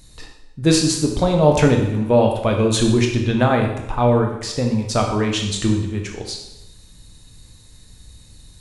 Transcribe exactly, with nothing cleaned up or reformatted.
This is the plain alternative involved by those who wish to deny it the power of extending its operations to individuals.